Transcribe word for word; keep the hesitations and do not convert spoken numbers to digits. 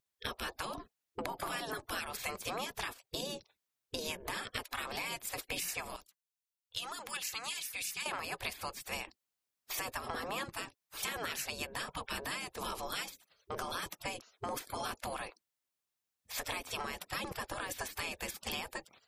А потом буквально пару сантиметров, и еда отправляется в пищевод. И мы больше не ощущаем ее присутствие. С этого момента вся наша еда попадает во власть гладкой мускулатуры. Сократимая ткань, которая состоит из клеток,